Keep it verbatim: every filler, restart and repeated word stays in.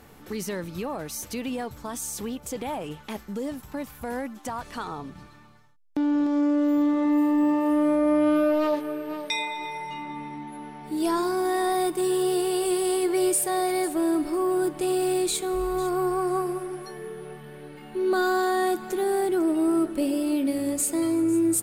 Reserve your Studio Plus suite today at live preferred dot com. या देवी सर्वभूतेषु मातृरूपेण संस्थिता